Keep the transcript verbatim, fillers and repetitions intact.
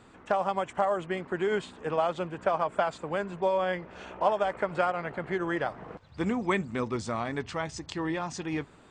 tell how much power is being produced. It allows them to tell how fast the wind's blowing. All of that comes out on a computer readout. The new windmill design attracts the curiosity of